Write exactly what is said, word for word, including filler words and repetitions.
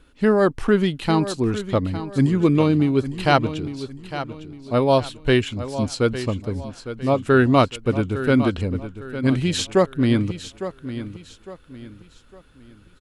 Here are privy councillors coming, and you annoy me with cabbages. I lost patience and said something, not very much, but it offended him, and he struck me in the